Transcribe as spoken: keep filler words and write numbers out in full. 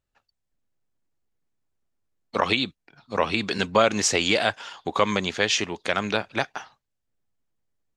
رهيب. رهيب ان بايرن سيئه وكمباني فاشل والكلام ده، لا.